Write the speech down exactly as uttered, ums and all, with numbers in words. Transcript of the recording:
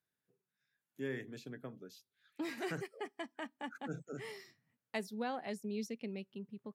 Yay, mission accomplished. As well as music and making people